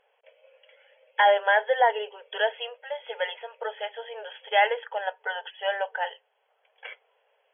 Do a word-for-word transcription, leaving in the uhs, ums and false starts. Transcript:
Además de la agricultura simple, se realizan procesos industriales con la producción local.